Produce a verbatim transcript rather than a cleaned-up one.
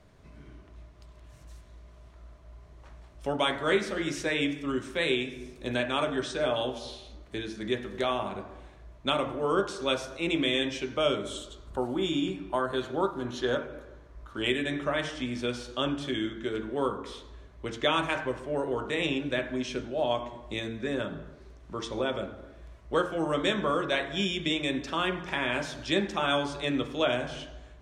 For by grace are ye saved through faith, and that not of yourselves, it is the gift of God, not of works, lest any man should boast. For we are his workmanship, created in Christ Jesus unto good works, which God hath before ordained that we should walk in them. Verse eleven. Wherefore remember that ye, being in time past Gentiles in the flesh,